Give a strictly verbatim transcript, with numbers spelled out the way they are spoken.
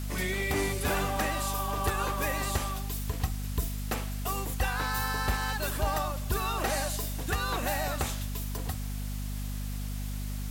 Du bist, du bist auf der Erde Gott, du herrschst, du herrschst.